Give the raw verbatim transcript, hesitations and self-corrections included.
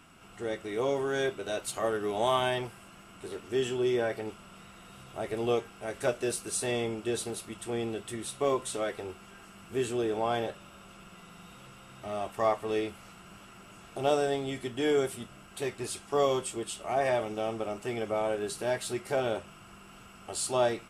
directly over it, but that's harder to align because visually I can I can look. I cut this the same distance between the two spokes so I can visually align it uh, properly. Another thing you could do if you take this approach, which I haven't done but I'm thinking about it, is to actually cut a, a slight